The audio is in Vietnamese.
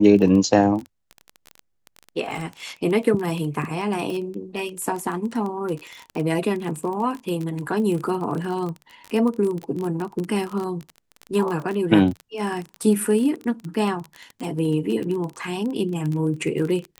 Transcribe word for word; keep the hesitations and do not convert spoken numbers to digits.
dự định sao? Dạ, thì nói chung là hiện tại á là em đang so sánh thôi, tại vì ở trên thành phố á thì mình có nhiều cơ hội hơn, cái mức lương của mình nó cũng cao hơn. Nhưng mà có điều là Ừm. cái, a, chi phí á nó cũng cao, tại vì ví dụ như một tháng em làm mười triệu đi,